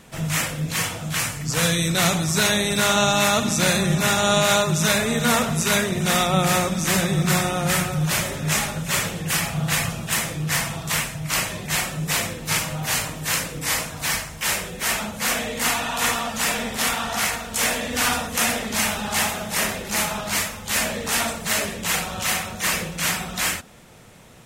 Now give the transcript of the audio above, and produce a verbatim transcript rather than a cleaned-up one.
Zeynep, Zeynep, Zeynep, Zeynep, Zeynep, Zeynep.